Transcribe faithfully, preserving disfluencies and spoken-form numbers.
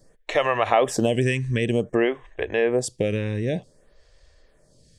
Come around my house and everything. Made him a brew. Bit nervous, but uh, yeah.